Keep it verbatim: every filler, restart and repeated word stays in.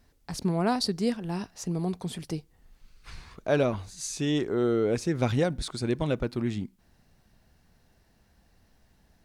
à ce moment-là, se dire, là, c'est le moment de consulter? Alors, c'est euh, assez variable parce que ça dépend de la pathologie.